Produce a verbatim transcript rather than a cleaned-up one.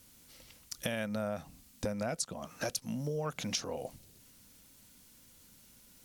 And uh, then that's gone. That's more control.